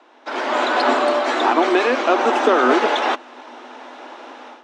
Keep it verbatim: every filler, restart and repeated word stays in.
Final minute of the third.